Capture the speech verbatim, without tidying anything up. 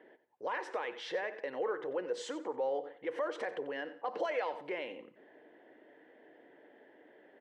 Last I checked, in order to win the Super Bowl, you first have to win a playoff game.